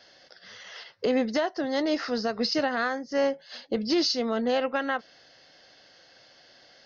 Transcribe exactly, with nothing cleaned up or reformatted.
Ibi byatumye nifuza gushyira hanze ibyishimo nterwa n'abana.